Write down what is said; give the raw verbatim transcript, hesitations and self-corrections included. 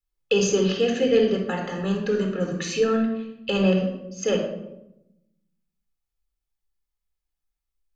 Es el jefe del departamento de producción en el S E D.